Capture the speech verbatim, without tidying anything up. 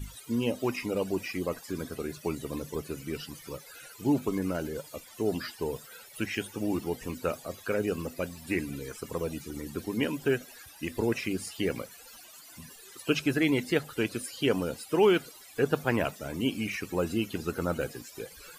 не очень рабочие вакцины, которые использованы против бешенства. Вы упоминали о том, что существуют, в общем-то, откровенно поддельные сопроводительные документы и прочие схемы. С точки зрения тех, кто эти схемы строит, это понятно, они ищут лазейки в законодательстве.